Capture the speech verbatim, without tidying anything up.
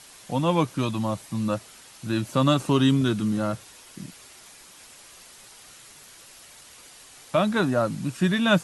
Ona bakıyordum aslında. Sana sorayım dedim ya. Kanka ya bu freelance